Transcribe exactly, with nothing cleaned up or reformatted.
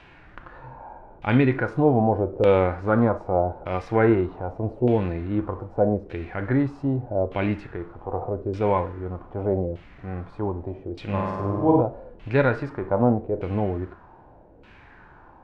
Америка снова может заняться своей санкционной и протекционистской агрессией, политикой, которая характеризовала ее на протяжении всего две тысячи восемнадцатого года. Для российской экономики это новый вид